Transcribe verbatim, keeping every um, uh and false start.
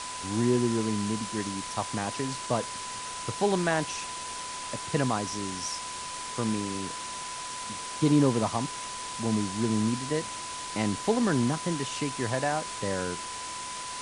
really, really nitty-gritty, tough matches, but the Fulham match epitomizes, for me, getting over the hump when we really needed it. And Fulham are nothing to shake your head at. They're